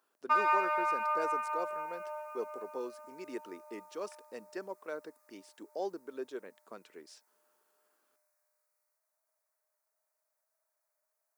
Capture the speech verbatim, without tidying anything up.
The new workers' and peasants' government will propose immediately a just and democratic peace to all the belligerent countries.